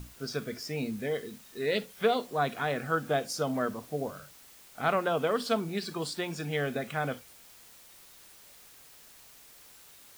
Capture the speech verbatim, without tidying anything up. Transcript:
specific scene. There, it felt like I had heard that somewhere before. I don't know. There were some musical stings in here that kind of